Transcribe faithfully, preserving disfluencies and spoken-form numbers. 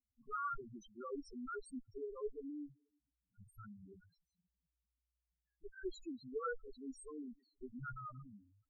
God in His grace and mercy poured over me, I find rest. The Christian's work, as we see, is not our own.